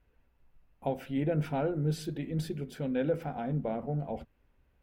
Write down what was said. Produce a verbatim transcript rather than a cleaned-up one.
Auf jeden Fall müsste die institutionelle Vereinbarung auch